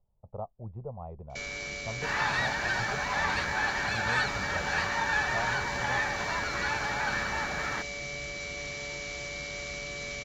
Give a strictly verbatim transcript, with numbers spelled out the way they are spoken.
അത്ര ഉചിതമായതിനാൽ